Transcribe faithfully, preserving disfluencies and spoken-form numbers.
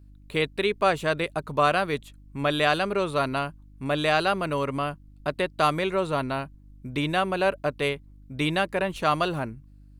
ਖੇਤਰੀ ਭਾਸ਼ਾ ਦੇ ਅਖ਼ਬਾਰਾਂ ਵਿੱਚ ਮਲਿਆਲਮ ਰੋਜ਼ਾਨਾ, ਮਲਿਆਲਾ ਮਨੋਰਮਾ ਅਤੇ ਤਾਮਿਲ ਰੋਜ਼ਾਨਾ, ਦਿਨਾਮਲਰ ਅਤੇ ਦਿਨਾਕਰਨ ਸ਼ਾਮਲ ਹਨ।